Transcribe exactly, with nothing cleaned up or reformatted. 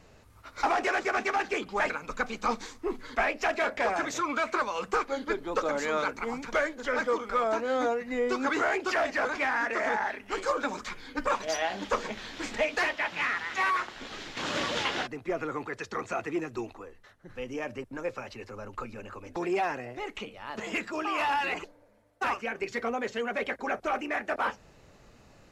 Avanti, avanti, avanti, avanti! Guardando, capito? Pensa a giocare! Toccami solo un'altra volta! Pensa a giocare, Arnie! Pensa a giocare, Arnie! Toccami! Pensa a giocare, Arnie! Ancora una volta! Provaci! Toccami! Pensa a giocare! Adempiatelo con queste stronzate, vieni al dunque. Vedi, Arnie, non è facile trovare un coglione come te. Peculiare? Perché, Arnie? Peculiare! Dai, Arnie, secondo me sei una vecchia culattola di merda, basta!